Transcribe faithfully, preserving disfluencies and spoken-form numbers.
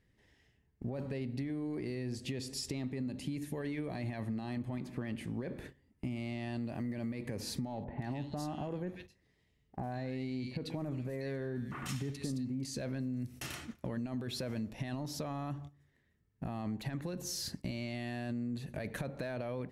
What they do is just stamp in the teeth for you. I have nine points per inch rip, and I'm going to make a small panel saw out of it. I took one of their Disston D seven or number seven panel saw um, templates, and I cut that out